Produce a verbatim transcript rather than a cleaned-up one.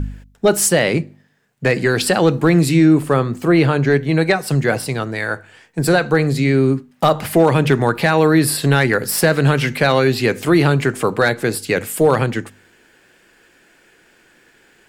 Let's say that your salad brings you from three hundred, you know, got some dressing on there. And so that brings you up four hundred more calories. So now you're at seven hundred calories. You had three hundred for breakfast. You had four hundred.